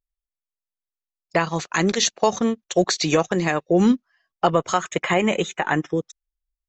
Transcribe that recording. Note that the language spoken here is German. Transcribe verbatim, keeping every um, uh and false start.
Darauf angesprochen, druckste Jochen herum, aber brachte keine echte Antwort.